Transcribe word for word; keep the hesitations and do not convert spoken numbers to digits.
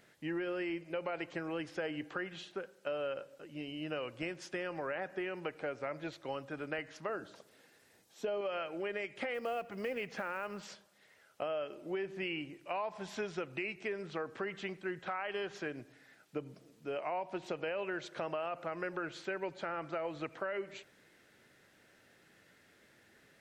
You really, nobody can really say you preached, uh, you, you know, against them or at them, because I'm just going to the next verse. So uh, when it came up many times uh, with the offices of deacons or preaching through Titus, and the the office of elders come up, I remember several times I was approached.